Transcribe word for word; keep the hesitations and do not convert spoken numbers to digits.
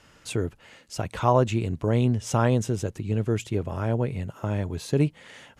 Professor of Psychology and Brain Sciences at the University of Iowa in Iowa City.